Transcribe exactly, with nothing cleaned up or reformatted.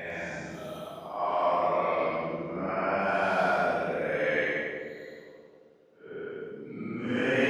automatic